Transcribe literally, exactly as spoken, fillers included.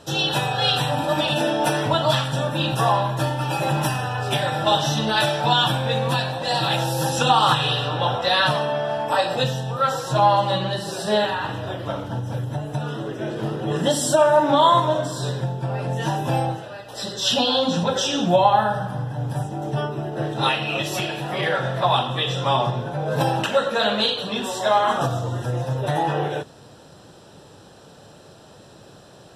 When laughter be wrong, tear flush and I flop in my bed, I sigh and look down. I whisper a song and this is it. This are moments to change what you are. I need to see the fear. Come on, bitch mode. We're gonna make new scars.